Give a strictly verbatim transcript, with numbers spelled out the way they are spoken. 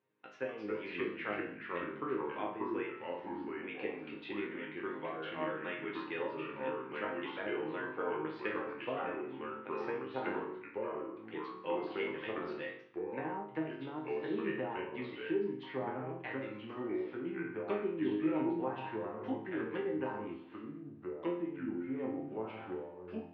Not saying that Not you saying shouldn't you try and shouldn't try and improve. try and improve. Obviously, Obviously, we can obviously, continue to we can improve our, continue our to language improve skills and, our, our and try to language get better and skills learn and from our try, try mistakes. to get But better and learn at from the our same time, mistakes. But it's at the okay same to make time, mistakes. Now but does it's not say okay to that make you mistakes. shouldn't try Now and does not say improve. that ก็จริงอยู่ you ที่เราบอกว่า shouldn't try พูดผิด and ไม่เป็นไร does not say that ก็จริงอยู่ที่เราบอกว่า พูด